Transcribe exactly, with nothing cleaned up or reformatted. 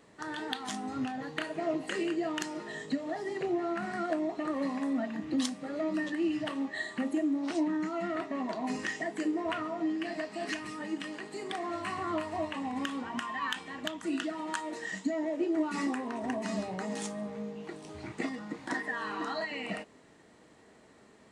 Yo he dibujado, allá tu pelo me digo, me tiene mojado, me tiene mojado, niña que te doy, me tiene mojado, la maraca, roncillo, yo he dibujado.